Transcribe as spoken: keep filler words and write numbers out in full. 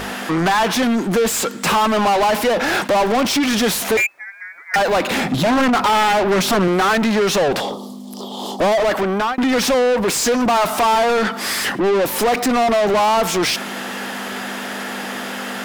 imagine this time in my life yet, but I want you to just think, right, like you and I were some ninety years old. Right? Like we're ninety years old, we're sitting by a fire, we're reflecting on our lives, we're